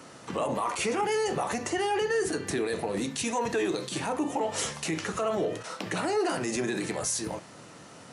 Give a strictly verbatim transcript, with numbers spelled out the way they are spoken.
まあ、負けられない負けてられないですっていうね、この意気込みというか気迫、この結果からもうガンガンにじみ出てきますよ。